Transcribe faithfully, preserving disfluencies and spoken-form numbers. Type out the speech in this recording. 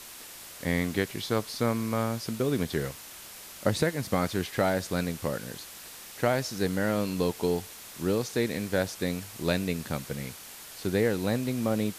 and get yourself some uh, some building material. Our second sponsor is Trias Lending Partners. Trias is a Maryland local real estate investing lending company. So they are lending money